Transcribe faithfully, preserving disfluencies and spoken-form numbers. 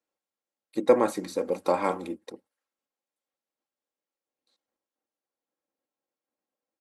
kita masih bisa bertahan gitu.